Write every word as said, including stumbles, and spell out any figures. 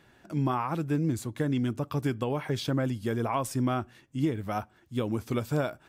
مع عدد من سكان منطقة الضواحي الشمالية للعاصمة ييرفا يوم الثلاثاء